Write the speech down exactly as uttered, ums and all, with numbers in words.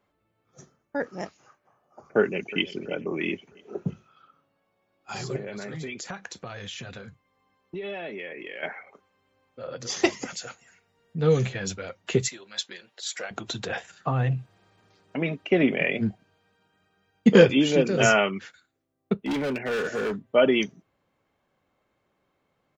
Pertinent. Pertinent pieces, I believe. I so, would and I think attacked by a shadow. Yeah, yeah, yeah. But that doesn't matter. No one cares about Kitty almost being strangled to death. Fine. I mean, Kitty may. Yeah, but even um, even her her buddy